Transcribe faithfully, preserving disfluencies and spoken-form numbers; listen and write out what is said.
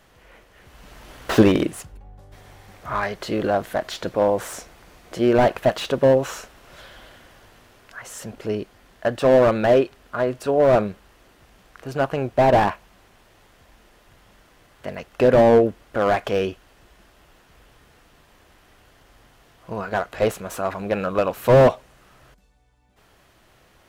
Please. I do love vegetables. Do you like vegetables? I simply adore them, mate. I adore them. There's nothing better than a good old brekkie. Oh, I gotta pace myself. I'm getting a little full.